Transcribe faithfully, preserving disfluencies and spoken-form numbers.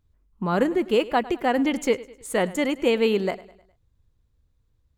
மருந்துக்கே கட்டி கரைஞ்சிடுச்சு, சர்ஜரி தேவையில்ல.